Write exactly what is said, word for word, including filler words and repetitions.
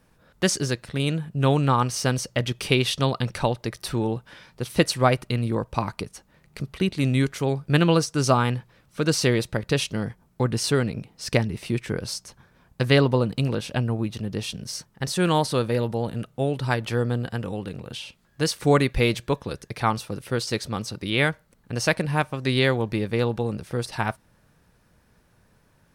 This is a clean, no-nonsense educational and cultic tool that fits right in your pocket. Completely neutral, minimalist design for the serious practitioner or discerning Scandi futurist. Available in English and Norwegian editions, and soon also available in Old High German and Old English. This forty-page booklet accounts for the first six months of the year, and the second half of the year will be available in the first half.